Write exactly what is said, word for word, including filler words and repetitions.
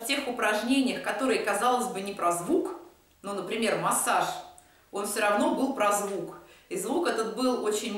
В тех упражнениях, которые, казалось бы, не про звук, ну, например, массаж, он все равно был про звук. И звук этот был очень